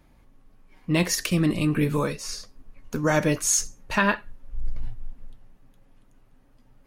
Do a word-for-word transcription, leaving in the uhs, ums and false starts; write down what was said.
Next came an angry voice: "The rabbits, Pat!"